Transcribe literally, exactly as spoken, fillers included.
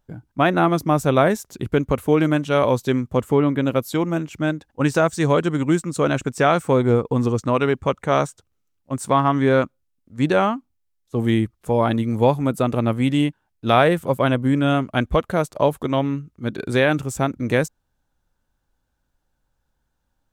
Mein Name ist Marcel Leist, ich bin Portfolio-Manager aus dem Portfolio- und Generation-Management und ich darf Sie heute begrüßen zu einer Spezialfolge unseres Nordderby Podcast. Und zwar haben wir wieder, so wie vor einigen Wochen mit Sandra Navidi, live auf einer Bühne einen Podcast aufgenommen mit sehr interessanten Gästen.